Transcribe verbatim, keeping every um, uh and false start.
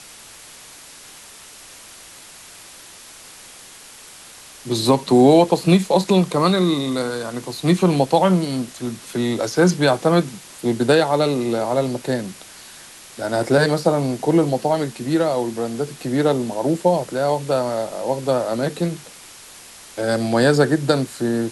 بالظبط. وهو تصنيف اصلا كمان ال... يعني تصنيف المطاعم في, ال... في الاساس بيعتمد في البدايه على ال... على المكان. يعني هتلاقي مثلا كل المطاعم الكبيره او البراندات الكبيره المعروفه هتلاقيها واخده واخده اماكن آه، مميزه جدا في